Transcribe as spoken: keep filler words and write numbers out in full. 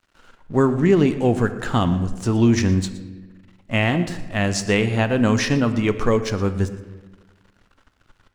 were really overcome with delusions, and, as they had a notion of the approach of a